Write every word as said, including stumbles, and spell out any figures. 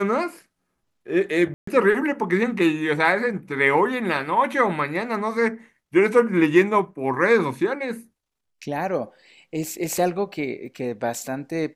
Eh, eh, es terrible porque dicen que, o sea, es entre hoy en la noche o mañana, no sé. Yo lo estoy leyendo por redes sociales. Claro, es, es algo que, que bastante